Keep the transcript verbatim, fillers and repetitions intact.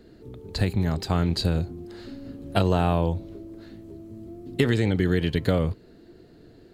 taking our time to allow everything to be ready to go.